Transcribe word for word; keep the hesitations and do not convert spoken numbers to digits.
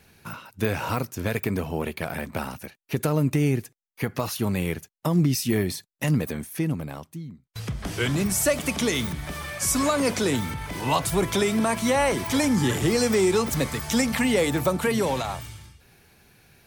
Ah, de hardwerkende horeca-uitbater. Getalenteerd, gepassioneerd, ambitieus en met een fenomenaal team. Een insectenkling. Slangenkling. Wat voor kling maak jij? Kling je hele wereld met de Kling Creator van Crayola.